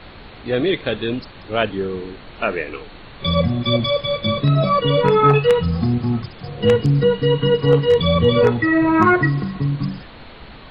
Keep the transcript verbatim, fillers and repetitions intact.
የአሜሪካ ድምፅ ራዲዮ ጣቢያ ነው።